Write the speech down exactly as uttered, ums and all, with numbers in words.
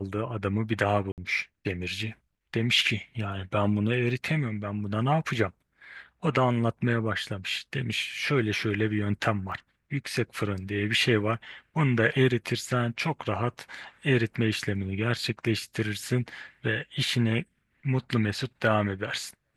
aldığı adamı bir daha bulmuş demirci. Demiş ki yani ben bunu eritemiyorum, ben buna ne yapacağım? O da anlatmaya başlamış. Demiş şöyle şöyle bir yöntem var. Yüksek fırın diye bir şey var. Bunu da eritirsen çok rahat eritme işlemini gerçekleştirirsin ve işine mutlu mesut devam edersin.